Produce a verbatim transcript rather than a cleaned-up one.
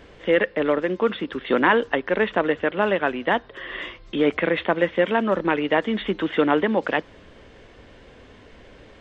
El orden constitucional, hay que restablecer la legalidad y hay que restablecer la normalidad institucional democrática.